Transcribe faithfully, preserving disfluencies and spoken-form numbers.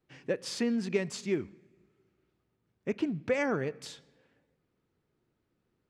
that sins against you. It can bear it